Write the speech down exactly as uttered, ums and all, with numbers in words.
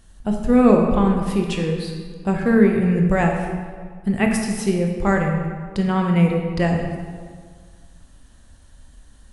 A throw upon the features, a hurry in the breath, an ecstasy of parting, denominated death.